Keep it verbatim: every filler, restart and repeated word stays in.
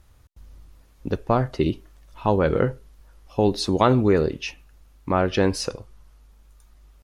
The party, however, holds one village, Margencel.